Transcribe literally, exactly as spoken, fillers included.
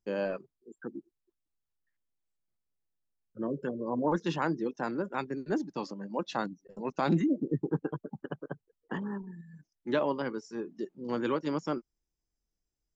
آه، انا قلت أنا ما قلتش عندي، قلت عن الناس، عند الناس بتوع زمان، ما قلتش عندي، انا قلت عندي. لا والله، بس د- دلوقتي مثلا